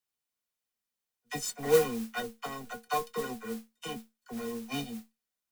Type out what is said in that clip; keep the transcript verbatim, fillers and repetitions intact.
This morning I found a calculator taped to my reading.